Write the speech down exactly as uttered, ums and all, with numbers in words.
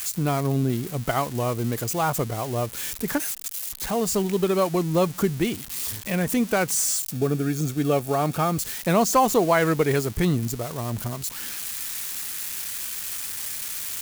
not only about love and make us laugh about love, they kind of tell us a little bit about what love could be. And I think that's one of the reasons we love rom-coms, and it's also why everybody has opinions about rom-coms.